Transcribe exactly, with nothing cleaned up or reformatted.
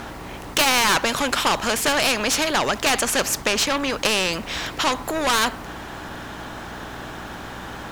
แกเป็นคนขอเพอร์เซอร์เองไม่ใช่เหรอว่าแกจะเสิร์ฟสเปเชียลมิลเองเพราะกลัว